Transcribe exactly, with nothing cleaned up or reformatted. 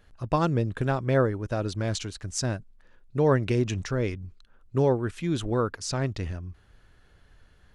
A bondman could not marry without his master's consent, nor engage in trade, nor refuse work assigned to him.